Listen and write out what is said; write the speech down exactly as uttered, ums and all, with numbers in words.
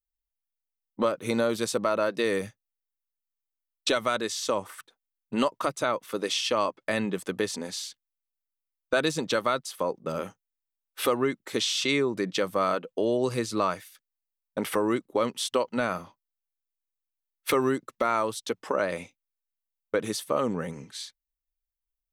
But he knows it's a bad idea. Javad is soft, not cut out for this sharp end of the business. That isn't Javad's fault, though. Farouk has shielded Javad all his life, and Farouk won't stop now. Farouk bows to pray, but his phone rings.